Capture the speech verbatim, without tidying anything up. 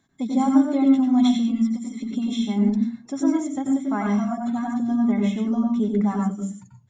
The Java Virtual Machine specification doesn't specify how a class loader should locate classes.